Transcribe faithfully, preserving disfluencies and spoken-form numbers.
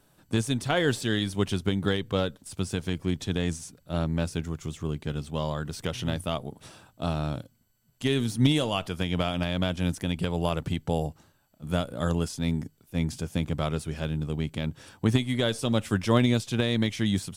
this entire series, which has been great, but specifically today's uh, message, which was really good as well. Our discussion, I thought, uh, gives me a lot to think about, and I imagine it's going to give a lot of people that are listening things to think about as we head into the weekend. We thank you guys so much for joining us today. Make sure you subscribe